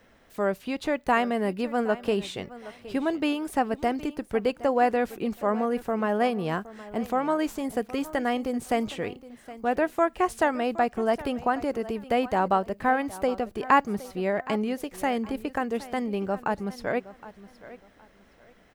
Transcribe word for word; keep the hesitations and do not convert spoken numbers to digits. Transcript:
For a future time and a given location. Human beings have attempted to predict the weather informally for millennia, and formally since at least the nineteenth century. Weather forecasts are made by collecting quantitative data about the current state of the atmosphere and using scientific understanding of atmospheric